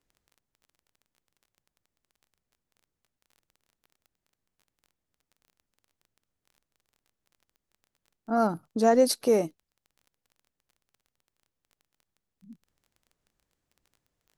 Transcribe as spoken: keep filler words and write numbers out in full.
Ah, de área de quê?